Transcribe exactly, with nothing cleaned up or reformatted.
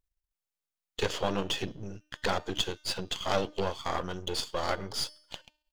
Der vorne und hinten gegabelte Zentralrohrrahmen des Wagens